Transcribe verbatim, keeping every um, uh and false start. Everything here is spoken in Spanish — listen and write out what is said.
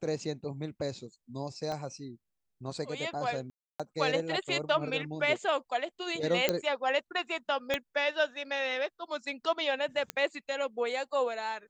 trescientos mil pesos. No seas así. No sé qué te Oye, pasa. ¿cuál, En verdad que cuál es eres la peor trescientos mujer del mil mundo. pesos? ¿Cuál es tu Quiero tre- dislexia? ¿Cuál es trescientos mil pesos? Si me debes como cinco millones de pesos y te los voy a cobrar.